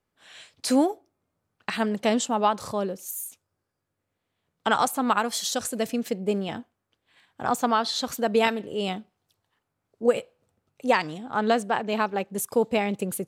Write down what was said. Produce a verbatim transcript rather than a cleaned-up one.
تو احنا ما بنتكلمش مع بعض خالص. انا اصلا ما اعرفش الشخص ده فين في الدنيا، انا اصلا ما اعرفش الشخص ده بيعمل ايه، و يعني unless بقى they have like this co-parenting